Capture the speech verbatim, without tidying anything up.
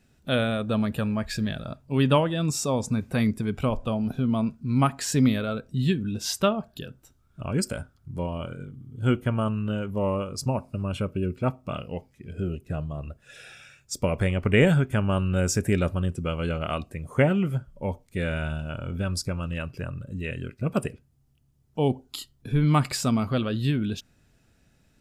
eh, där man kan maximera. Och i dagens avsnitt tänkte vi prata om hur man maximerar julstöket. Ja, just det. Vad, hur kan man vara smart när man köper julklappar och hur kan man spara pengar på det? Hur kan man se till att man inte behöver göra allting själv? Och eh, vem ska man egentligen ge julklappar till? Och hur maxar man själva jul?